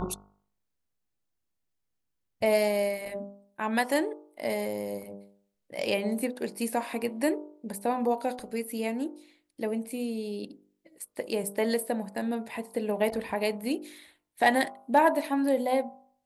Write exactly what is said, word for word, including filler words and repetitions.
آه عامة، آه يعني انتي بتقولتيه صح جدا، بس طبعا بواقع قضيتي يعني لو انتي است... يعني ستيل لسه مهتمة بحتة اللغات والحاجات دي، فأنا بعد الحمد لله